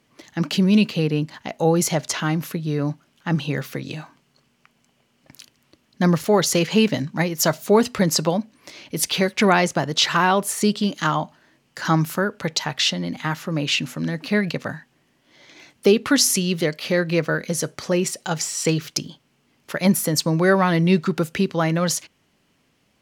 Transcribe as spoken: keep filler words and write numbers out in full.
I'm communicating, I always have time for you. I'm here for you. Number four, safe haven, right? It's our fourth principle. It's characterized by the child seeking out comfort, protection, and affirmation from their caregiver. They perceive their caregiver as a place of safety. For instance, when we're around a new group of people, I notice